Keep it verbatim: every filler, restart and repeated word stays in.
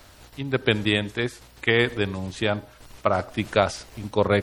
independientes que denuncian prácticas incorrectas.